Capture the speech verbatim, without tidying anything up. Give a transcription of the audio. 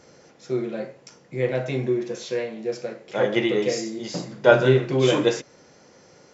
so you like you have nothing to do with the strength, you just like help people carry. Day two like